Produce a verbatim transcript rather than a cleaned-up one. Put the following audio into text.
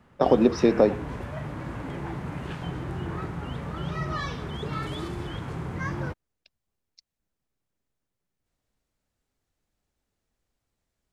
تاخد لبس ايه طيب؟